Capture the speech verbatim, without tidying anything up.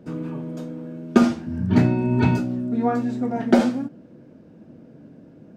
You want to just go back and do that?